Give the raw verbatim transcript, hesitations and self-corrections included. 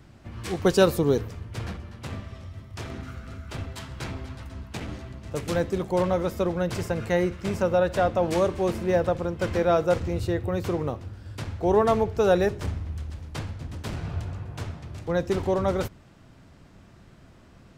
उपचार सुरू आहेत। तर पुण्यातील कोरोनाग्रस्त रुग्णांची संख्या ही तीस हजाराच्या आता वर पोहोचली। आतापर्यंत तेरा हजार तीनशे एकोणीस रुग्ण कोरोनामुक्त झालेत। पुण्यातील कोरोनाग्रस्त